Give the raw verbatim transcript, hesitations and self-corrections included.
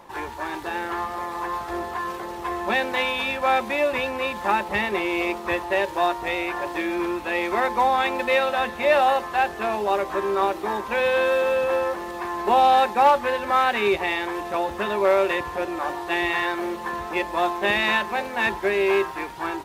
Went down. When they were building the Titanic, they said what they could do. They were going to build a ship that the water could not go through. But God with his mighty hand showed to the world it could not stand. It was sad when that great ship went